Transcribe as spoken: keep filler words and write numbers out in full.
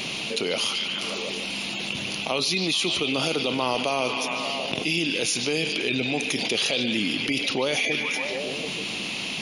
يا أخي عاوزين نشوف النهاردة مع بعض ايه الاسباب اللي ممكن تخلي بيت واحد